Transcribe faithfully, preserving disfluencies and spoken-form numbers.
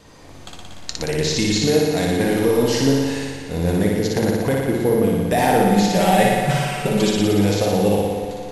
My name is Steve Smith. I invented a little instrument. I'm going to make this kind of quick before we batter this guy. I'm just doing this on a little